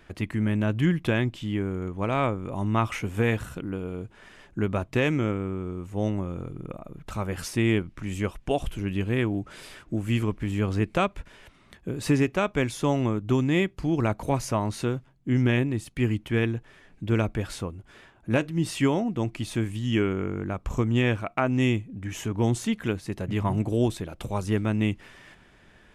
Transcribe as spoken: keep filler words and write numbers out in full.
catéchumène adulte hein, qui, euh, voilà, en marche vers le, le baptême, euh, vont euh, traverser plusieurs portes, je dirais, ou, ou vivre plusieurs étapes. Euh, ces étapes, elles sont données pour la croissance humaine et spirituelle de la personne. L'admission, donc, qui se vit euh, la première année du second cycle, c'est-à-dire en gros, c'est la troisième année